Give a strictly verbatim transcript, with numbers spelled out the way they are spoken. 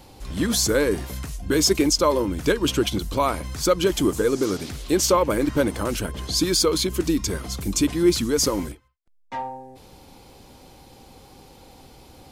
You save. Basic install only. Date restrictions apply. Subject to availability. Installed by independent contractors. See associate for details. Contiguous U S only.